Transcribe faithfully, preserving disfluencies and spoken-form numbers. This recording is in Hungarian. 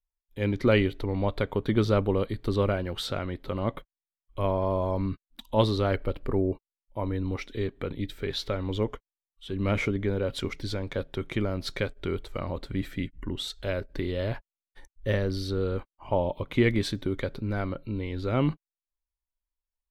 én itt leírtam a matekot, igazából a, itt az arányok számítanak. A, az az iPad Pro, amin most éppen itt FaceTime-ozok, ez egy második generációs tizenkettő kilenc kétszázötvenhat Wi-Fi plusz el té e. Ez, ha a kiegészítőket nem nézem,